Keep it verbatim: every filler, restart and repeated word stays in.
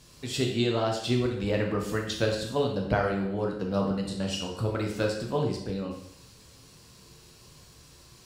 Here last year winning the Edinburgh Fringe Festival and the Barry Award at the Melbourne International Comedy Festival. He's been on